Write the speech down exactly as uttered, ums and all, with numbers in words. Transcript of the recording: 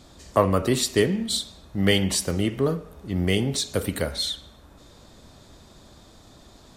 Al mateix temps, menys temible i menys eficaç.